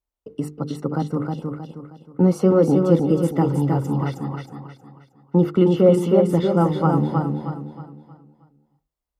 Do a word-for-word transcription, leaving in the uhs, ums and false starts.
из-под штукатурки. Но сегодня терпеть стало невозможно. Не включая свет, зашла в ванну.